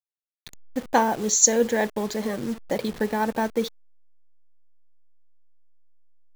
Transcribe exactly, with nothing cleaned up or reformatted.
The thought was so dreadful to him that he forgot about the